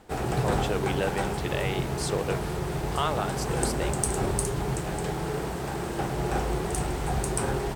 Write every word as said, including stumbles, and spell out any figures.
culture we live in today sort of highlights those things.